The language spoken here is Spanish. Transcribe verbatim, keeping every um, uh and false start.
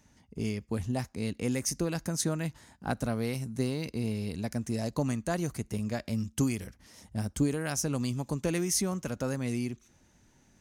eh, pues la, el, el éxito de las canciones a través de eh, la cantidad de comentarios que tenga en Twitter. Uh, Twitter hace lo mismo con televisión, trata de medir